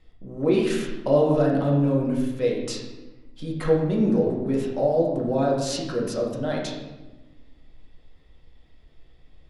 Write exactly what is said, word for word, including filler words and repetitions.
Waif of an unknown fate, he commingled with all the wild secrets of the night.